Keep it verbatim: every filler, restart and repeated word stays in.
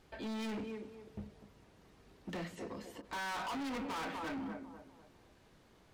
i desilo se. A, omljeni parfem.